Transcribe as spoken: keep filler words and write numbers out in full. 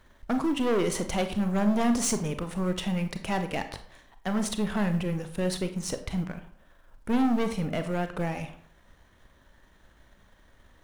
Uncle Julius had taken a run down to Sydney before returning to Kattegat, and was to be home during the first week in September, bringing with him Everard Grey.